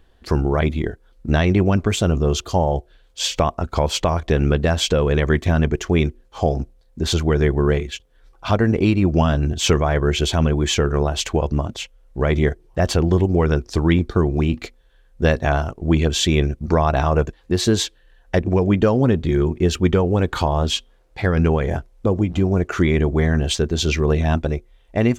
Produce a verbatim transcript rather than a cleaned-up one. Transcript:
from right here. ninety-one percent of those call, Stock, call Stockton, Modesto, and every town in between home. This is where they were raised. one hundred eighty-one survivors is how many we've served in the last twelve months, right here. That's a little more than three per week that uh, we have seen brought out of. This is, what we don't want to do is we don't want to cause paranoia, but we do want to create awareness that this is really happening. And if